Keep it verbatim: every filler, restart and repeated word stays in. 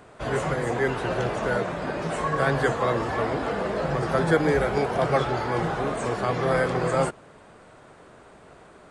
Indian సిటిజన్స్గా thanks చెప్పాలనుకుంటున్నాము. మన కల్చర్ని ఈ రకంగా కాపాడుకుంటున్నందుకు, మన సాంప్రదాయాలను కూడా